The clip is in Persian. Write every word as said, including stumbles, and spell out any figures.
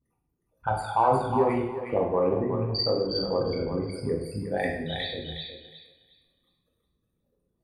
پس حال بیایید تا وارد این مصاحبه با اراده سیاسی و علمی شویم.